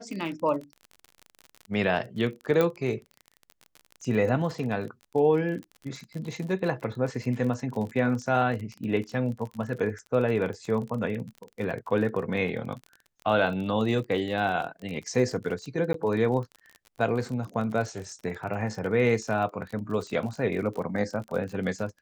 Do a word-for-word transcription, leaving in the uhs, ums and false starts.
sin alcohol? Mira, yo creo que si le damos sin alcohol, yo sí siento, yo siento que las personas se sienten más en confianza y, y le echan un poco más de pretexto a la diversión cuando hay un po- el alcohol de por medio, ¿no? Ahora, no digo que haya en exceso, pero sí creo que podríamos darles unas cuantas este, jarras de cerveza, por ejemplo, si vamos a dividirlo por mesas, pueden ser mesas